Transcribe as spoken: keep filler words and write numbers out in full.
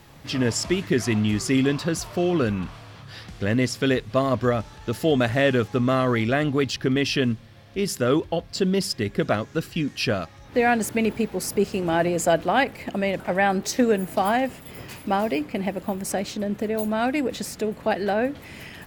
Indigenous speakers in New Zealand has fallen. Glenys Philip-Barbara, the former head of the Maori Language Commission, is though optimistic about the future. There aren't as many people speaking Māori as I'd like. I mean, around two in five Māori can have a conversation in Te Reo Māori, which is still quite low.